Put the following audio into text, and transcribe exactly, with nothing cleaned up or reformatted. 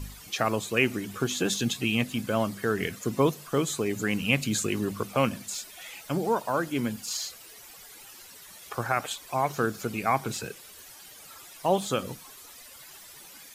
Chattel slavery persists into the antebellum period for both pro-slavery and anti-slavery proponents. And what were arguments perhaps offered for the opposite? Also,